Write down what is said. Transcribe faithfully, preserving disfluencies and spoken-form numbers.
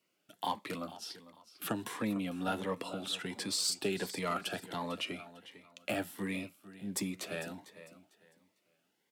opulence. From premium leather upholstery to state-of-the-art technology, every detail